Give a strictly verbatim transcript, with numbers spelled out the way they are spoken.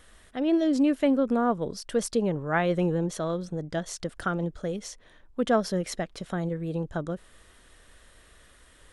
I mean those newfangled novels, twisting and writhing themselves in the dust of commonplace, which also expect to find a reading public.